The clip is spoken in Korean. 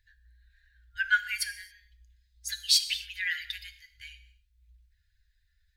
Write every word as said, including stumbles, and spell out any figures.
얼마 후에 저는 성희 씨 비밀을 알게 됐는데